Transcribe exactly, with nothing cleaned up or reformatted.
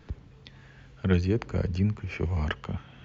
розетка один кофеварка